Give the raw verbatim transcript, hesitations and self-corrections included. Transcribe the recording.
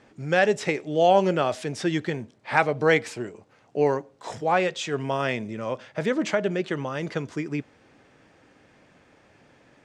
meditate long enough until you can have a breakthrough or quiet your mind, you know. Have you ever tried to make your mind completely